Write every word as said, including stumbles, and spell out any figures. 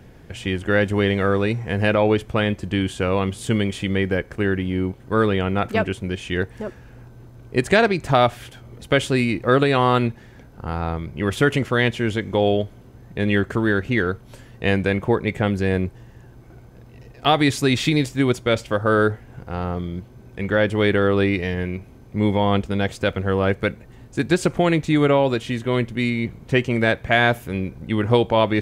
She is graduating early and had always planned to do so. I'm assuming she made that clear to you early on, not from yep. just in this year. Yep. It's got to be tough, especially early on. Um, you were searching for answers at goal in your career here, and then Courtney comes in. Obviously, she needs to do what's best for her um, and graduate early and move on to the next step in her life. But is it disappointing to you at all that she's going to be taking that path? And you would hope, obviously,